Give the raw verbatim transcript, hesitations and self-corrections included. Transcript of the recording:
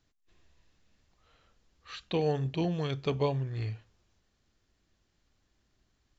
что он думает обо мне